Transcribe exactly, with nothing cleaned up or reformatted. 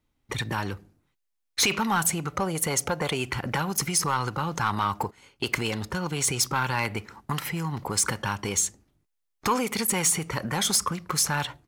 daļu. Šī pamācība palīdzēs padarīt daudz vizuāli baudāmāku ikvienu televīzijas pārraidi un filmu, ko skatāties. Tūlīt redzēsit dažus klipus ar